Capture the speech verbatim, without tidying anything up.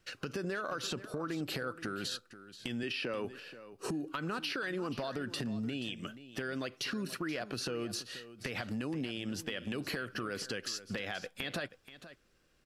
But then there are supporting characters in this show who I'm not sure anyone bothered to name. They're in like two, three episodes. They have no names. They have no characteristics. They have anti